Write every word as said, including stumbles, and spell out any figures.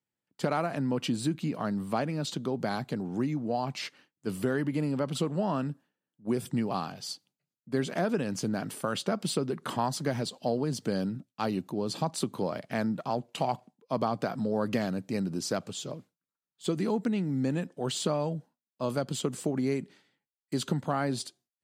Terada and Mochizuki are inviting us to go back and rewatch the very beginning of episode one with new eyes. There's evidence in that first episode that Kasuga has always been Ayukawa's Hatsukoi, and I'll talk about that more again at the end of this episode. So the opening minute or so of episode forty-eight is comprised